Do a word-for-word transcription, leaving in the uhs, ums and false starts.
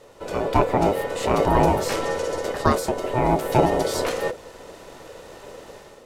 and decorative chandeliers, classic pair of fittings.